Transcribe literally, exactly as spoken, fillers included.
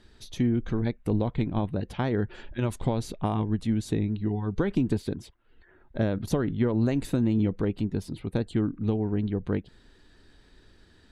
to correct the locking of that tire, and of course uh, reducing your braking distance. Uh, sorry, you're lengthening your braking distance. With that, you're lowering your brake.